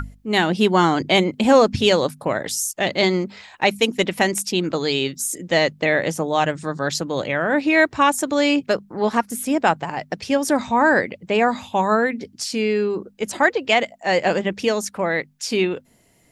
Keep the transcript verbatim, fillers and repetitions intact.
No, he won't. And he'll appeal, of course. And I think the defense team believes that there is a lot of reversible error here, possibly, but we'll have to see about that. Appeals are hard. They are hard to, it's hard to get a, an appeals court to